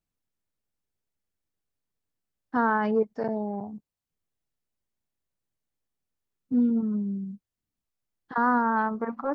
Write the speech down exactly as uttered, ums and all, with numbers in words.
हाँ ये तो है। हम्म। हाँ बिल्कुल